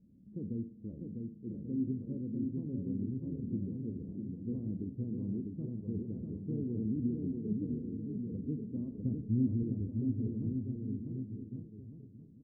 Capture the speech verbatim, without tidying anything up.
The bass plate. It stays incredibly solid when you hit it with the fire be turned on with such force that the saw will immediately stop. But this starts up smoothly as a smooth